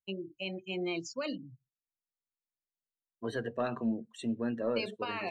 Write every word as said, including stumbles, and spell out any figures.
en, en, en el sueldo. O sea, te pagan como cincuenta dólares. Te pagan,